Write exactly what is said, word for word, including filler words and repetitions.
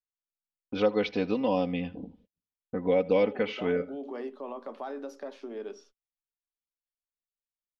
Já gostei do nome. Eu adoro Pô, dá um cachoeira. Google aí, coloca Vale das Cachoeiras.